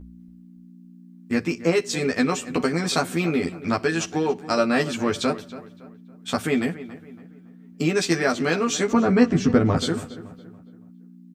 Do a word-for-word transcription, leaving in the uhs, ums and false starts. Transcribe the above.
Γιατί έτσι είναι, ενώ το παιχνίδι σε αφήνει να παίζεις co-op αλλά να έχεις voice chat, σε αφήνει, είναι σχεδιασμένο σύμφωνα με τη Supermassive